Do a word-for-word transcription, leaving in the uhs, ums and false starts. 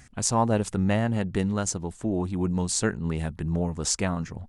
I saw that if the man had been less of a fool he would most certainly have been more of a scoundrel.